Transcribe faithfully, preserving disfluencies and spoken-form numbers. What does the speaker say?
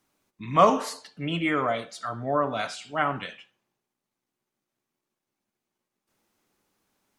Most meteorites are more or less rounded.